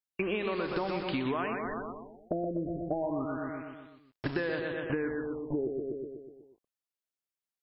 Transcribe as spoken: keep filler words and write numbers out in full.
in on a donkey, right? And um, the the